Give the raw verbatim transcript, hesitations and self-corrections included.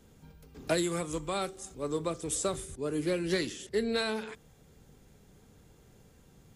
أيها الضباط وضباط الصف ورجال الجيش، إن